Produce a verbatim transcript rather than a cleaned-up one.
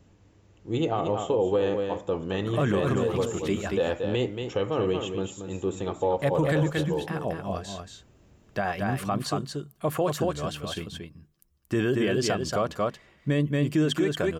We are also aware of the many friends overseas that have made travel arrangements into Singapore for their festival. Er over os. Der er ingen fremtid, og fortiden vil også forsvinde. Det ved vi alle sammen godt, men vi gider sgu ikke gøre